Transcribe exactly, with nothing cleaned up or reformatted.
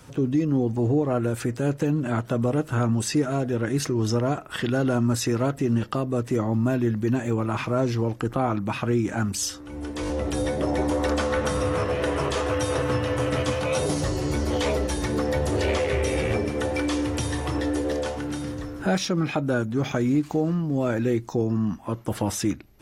تدين ظهور لافتات اعتبرتها مسيئة لرئيس الوزراء خلال مسيرات نقابة عمال البناء والأحراج والقطاع البحري أمس. هاشم الحداد يحييكم وإليكم التفاصيل.